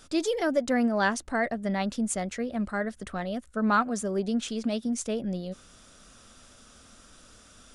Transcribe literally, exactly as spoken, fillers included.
Did you know that during the last part of the nineteenth century and part of the twentieth, Vermont was the leading cheese-making state in the U S?